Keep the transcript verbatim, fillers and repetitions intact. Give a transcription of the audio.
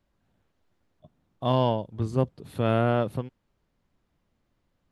اه بالظبط. ف... ف